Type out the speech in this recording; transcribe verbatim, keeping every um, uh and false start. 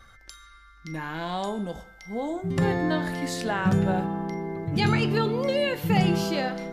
Nou, nog honderd nachtjes slapen. Ja, maar ik wil nu een feestje.